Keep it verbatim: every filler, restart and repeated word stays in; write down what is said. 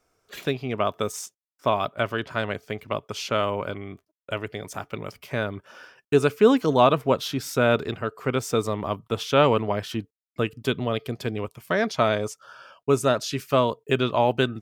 thinking about this thought every time I think about the show and everything that's happened with Kim, is I feel like a lot of what she said in her criticism of the show and why she like didn't want to continue with the franchise was that she felt it had all been